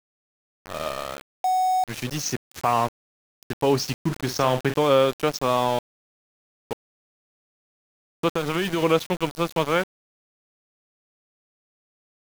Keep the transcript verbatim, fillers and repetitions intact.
Euh, je me suis dit, c'est enfin, c'est pas aussi cool que ça en prétend. Euh, tu vois, ça. En... Toi, t'as jamais eu de relation comme ça sur Internet?